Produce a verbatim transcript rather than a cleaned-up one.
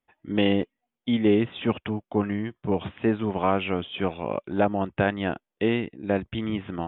Mais il est surtout connu pour ses ouvrages sur la montagne et l'alpinisme.